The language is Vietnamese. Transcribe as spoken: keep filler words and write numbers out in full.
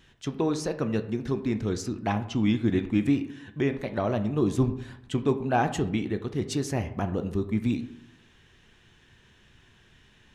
Chúng tôi sẽ cập nhật những thông tin thời sự đáng chú ý gửi đến quý vị. Bên cạnh đó là những nội dung chúng tôi cũng đã chuẩn bị để có thể chia sẻ, bàn luận với quý vị.